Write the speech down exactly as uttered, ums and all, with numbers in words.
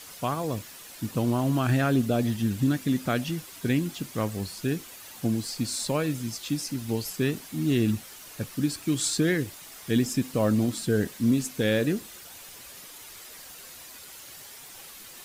fala, então há uma realidade divina que ele está de frente para você, como se só existisse você e ele. É por isso que o ser, ele se torna um ser mistério,